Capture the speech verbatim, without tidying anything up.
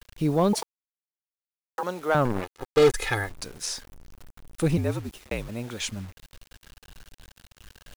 He wanted common ground for both characters, for he never became an Englishman.